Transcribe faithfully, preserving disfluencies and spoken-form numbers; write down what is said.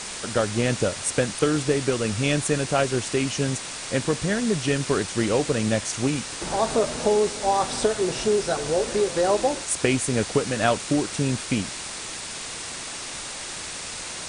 Garganta spent Thursday building hand sanitizer stations and preparing the gym for its reopening next week. Also closed off certain machines that won't be available. Spacing equipment out fourteen feet.